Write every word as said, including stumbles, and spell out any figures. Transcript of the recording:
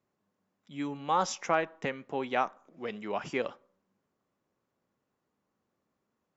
You must try Tempoyak when you are here